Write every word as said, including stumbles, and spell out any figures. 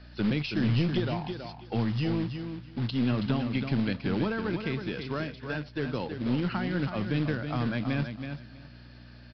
to make sure you get off, or you, you know, don't get convicted, or whatever the case is, right? That's their goal. When you're hiring a vendor, um, Agnes,